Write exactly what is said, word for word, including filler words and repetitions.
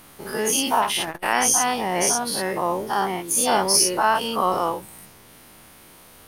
佢知百祥街西喺深水埗，但唔知有冇小巴經嗰度。